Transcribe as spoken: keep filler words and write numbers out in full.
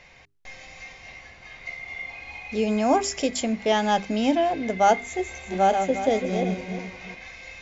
юниорский чемпионат мира двадцать двадцать один